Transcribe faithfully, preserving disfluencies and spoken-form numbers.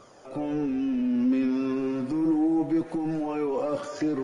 من ذنوبكم ويؤخركم